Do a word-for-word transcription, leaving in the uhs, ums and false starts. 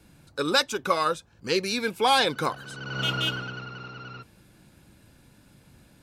electric cars, maybe even flying cars.